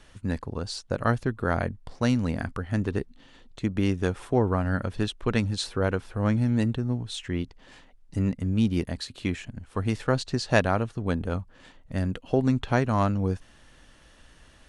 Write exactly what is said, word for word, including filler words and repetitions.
of Nicholas that Arthur Gride plainly apprehended it to be the forerunner of his putting his threat of throwing him into the street in immediate execution, for he thrust his head out of the window, and holding tight on with